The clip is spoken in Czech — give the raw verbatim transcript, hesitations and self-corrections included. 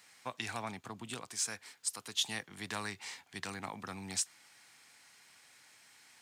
Jihlavany probudil a ty se statečně vydali, vydali na obranu města.